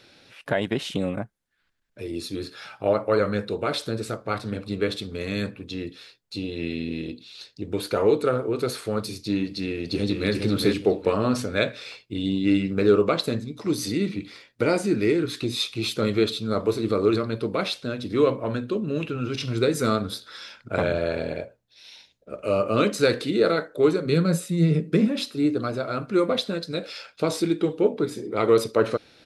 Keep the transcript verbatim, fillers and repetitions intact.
ficar investindo, né? É isso, isso. Ó- Olha, aumentou bastante essa parte mesmo de investimento, de, de, de buscar outra, outras fontes de, de, de De, rendimento de que não seja de rendimento. poupança, né? E melhorou bastante. Inclusive, brasileiros que, que estão investindo na Bolsa de Valores aumentou bastante, viu? Aumentou muito nos últimos dez anos. Então, É, a- Antes aqui era coisa mesmo assim, bem restrita, mas a- ampliou bastante, né? Facilitou um pouco. esse- Agora você pode fazer.